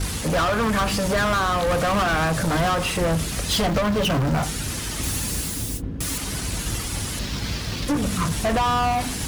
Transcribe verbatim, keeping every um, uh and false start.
聊了这么长时间了，我等会儿可能要去吃点东西什么的。嗯，好，拜拜。